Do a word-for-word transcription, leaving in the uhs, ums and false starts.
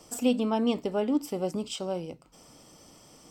В последний момент эволюции возник человек.